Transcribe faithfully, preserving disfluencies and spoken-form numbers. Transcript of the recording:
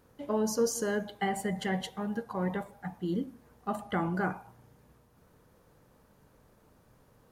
He also served as a judge on the Court of Appeal of Tonga.